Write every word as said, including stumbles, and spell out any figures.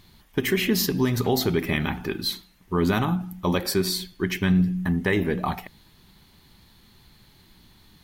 Patricia's siblings also became actors: Rosanna, Alexis, Richmond, and David Arquette.